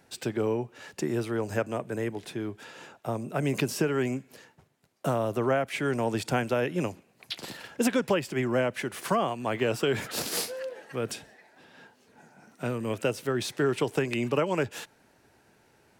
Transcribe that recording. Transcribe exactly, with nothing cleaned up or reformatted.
to go to Israel and have not been able to. Um, I mean, considering uh, the rapture and all these times, I, you know, it's a good place to be raptured from, I guess. But I don't know if that's very spiritual thinking, but I want to